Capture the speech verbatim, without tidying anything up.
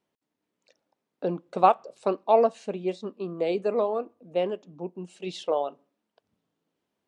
In kwart fan alle Friezen yn Nederlân wennet bûten Fryslân.